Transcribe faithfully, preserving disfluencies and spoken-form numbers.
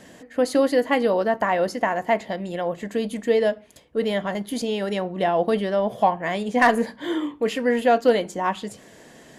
说休息的太久，我在打游戏打的太沉迷了，我是追剧追的有点好像剧情也有点无聊，我会觉得我恍然一下子我是不是需要做点其他事情。